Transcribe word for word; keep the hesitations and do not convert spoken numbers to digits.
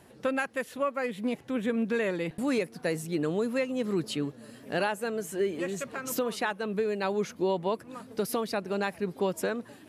To na te słowa już niektórzy mdleli. Wujek tutaj zginął, mój wujek nie wrócił. Razem z, z sąsiadem były na łóżku obok, to sąsiad go nakrył kłocem,